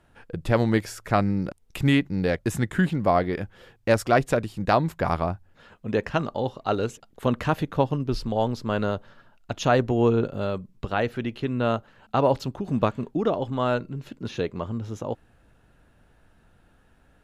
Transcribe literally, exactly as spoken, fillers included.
Thermomix kann kneten, der ist eine Küchenwaage, er ist gleichzeitig ein Dampfgarer. Und er kann auch alles, von Kaffee kochen bis morgens meine Acai Bowl, äh, Brei für die Kinder, aber auch zum Kuchenbacken oder auch mal einen Fitnessshake machen, das ist auch